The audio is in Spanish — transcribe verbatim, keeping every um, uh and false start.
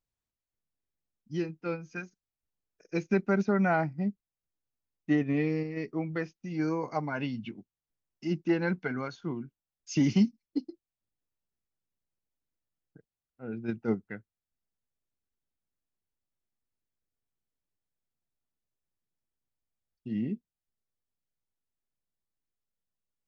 Y entonces este personaje tiene un vestido amarillo y tiene el pelo azul. Sí, a ver, te toca. Sí,